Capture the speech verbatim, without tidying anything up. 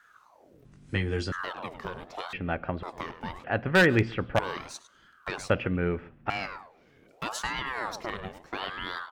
maybe there's a connotation that comes with it. At the very least surprised such a move. Uh,